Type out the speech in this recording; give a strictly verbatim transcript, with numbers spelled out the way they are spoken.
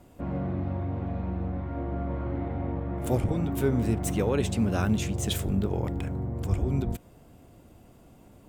Vor hundertfünfundsiebzig Jahren ist die moderne Schweiz erfunden worden. Vor hundert